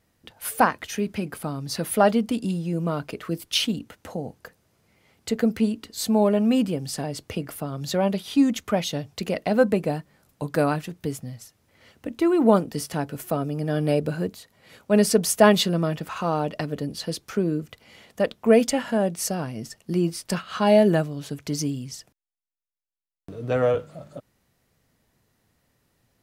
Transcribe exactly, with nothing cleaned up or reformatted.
Factory pig farms have flooded the E U market with cheap pork. To compete, small and medium-sized pig farms are under huge pressure to get ever bigger or go out of business. But do we want this type of farming in our neighbourhoods, when a substantial amount of hard evidence has proved that greater herd size leads to higher levels of disease? There are